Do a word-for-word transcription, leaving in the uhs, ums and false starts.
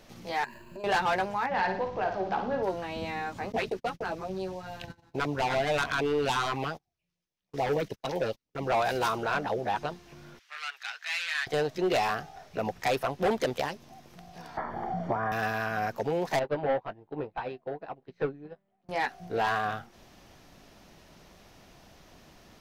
Dạ. Như là hồi năm ngoái là anh Quốc là thu tổng cái vườn này khoảng bảy mươi gốc là bao nhiêu? Năm rồi là anh làm á đậu mấy chục tấn được. Năm rồi anh làm là đậu đạt lắm. Nó lên cỡ cái trứng gà là một cây khoảng bốn trăm trái. Và cũng theo cái mô hình của miền Tây của cái ông kỹ sư đó. Dạ. Là